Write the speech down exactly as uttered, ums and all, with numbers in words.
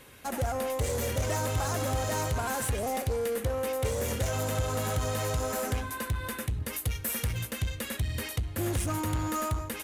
Abia o da pa do da pa se do do.